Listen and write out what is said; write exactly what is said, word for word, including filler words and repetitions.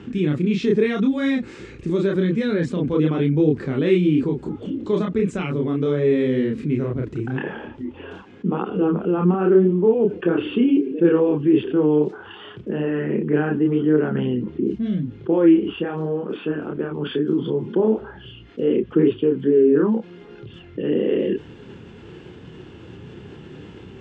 Finisce tre a due, tifosa della Fiorentina resta un po' di amaro in bocca. Lei co- co- cosa ha pensato quando è finita la partita? Ma la, l'amaro in bocca sì, però ho visto eh, grandi miglioramenti. Mm. Poi siamo, se, abbiamo seduto un po', eh, questo è vero. Eh,